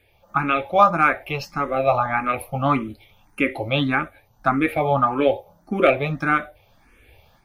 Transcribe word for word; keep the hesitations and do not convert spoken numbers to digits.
En el quadre aquesta va delegant el fonoll, que, com ella, també fa bona olor, cura el ventre